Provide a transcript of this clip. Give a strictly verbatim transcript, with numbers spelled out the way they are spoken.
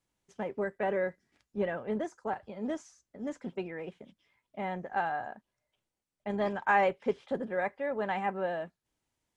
might work better, you know, in this class, in this in this configuration, and uh, and then I pitch to the director when I have a